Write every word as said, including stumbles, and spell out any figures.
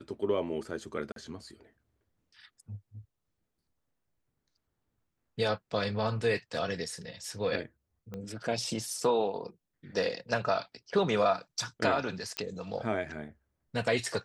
ところはもう最初から出しますよね。やっぱ エムアンドエー ってあれですね。すごいはい。難しそうで、なんか興味は若干あるんですけれども、はいはい。なんかいつか